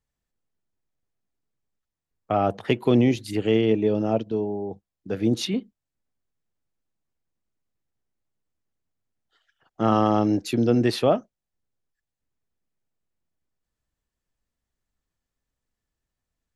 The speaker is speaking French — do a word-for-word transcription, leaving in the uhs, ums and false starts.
Ah, très connu, je dirais Leonardo da Vinci. Euh, tu me donnes des choix?